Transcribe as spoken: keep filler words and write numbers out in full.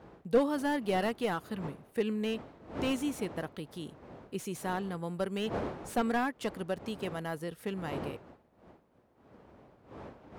دو ہزار گیارہ کے آخر میں فلم نے تیزی سے ترقی کی۔ اسی سال نومبر میں سمراٹ چکربرتی کے مناظر فلمائے گئے۔